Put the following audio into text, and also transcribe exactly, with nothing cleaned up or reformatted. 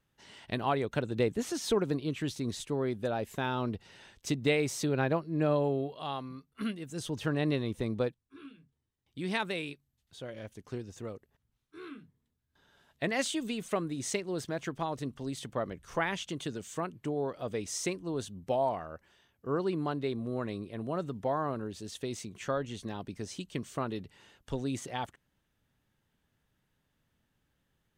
An audio cut of the day. This is sort of an interesting story that I found today, Sue, and I don't know um, if this will turn into anything, but you have a, sorry, I have to clear the throat. An S U V from the Saint Louis Metropolitan Police Department crashed into the front door of a Saint Louis bar early Monday morning, and one of the bar owners is facing charges now because he confronted police after